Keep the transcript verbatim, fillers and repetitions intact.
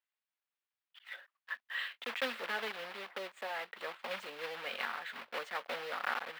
就政府它的营地会在比较风景优美啊，什么国家公园啊，